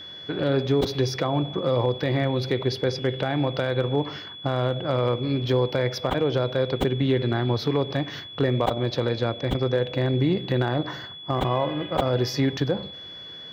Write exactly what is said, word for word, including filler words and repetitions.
जो डिस्काउंट होते हैं उसके कोई स्पेसिफिक टाइम होता है, अगर वो जो होता है एक्सपायर हो जाता है तो फिर भी ये डिनाई मौसूल होते हैं, क्लेम बाद में चले जाते हैं। तो that can be denial received to the